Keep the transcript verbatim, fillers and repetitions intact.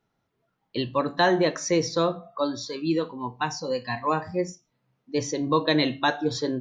El portal de acceso, concebido como paso de carruajes, desemboca en el patio central.